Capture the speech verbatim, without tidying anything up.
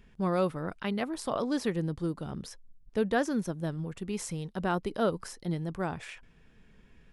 Moreover, I never saw a lizard in the blue gums, though dozens of them were to be seen about the oaks and in the brush.